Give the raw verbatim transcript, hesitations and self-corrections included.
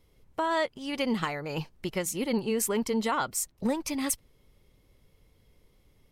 But you didn't hire me because you didn't use LinkedIn Jobs. LinkedIn has